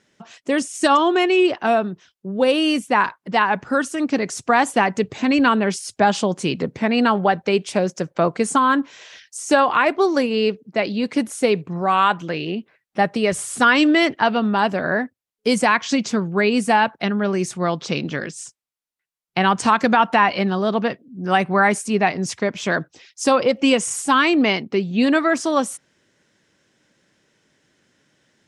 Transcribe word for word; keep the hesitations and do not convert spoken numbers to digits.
There's so many um, ways that, that a person could express that depending on their specialty, depending on what they chose to focus on. So I believe that you could say broadly that the assignment of a mother is actually to raise up and release world changers. And I'll talk about that in a little bit, like where I see that in scripture. So if the assignment, the universal assignment,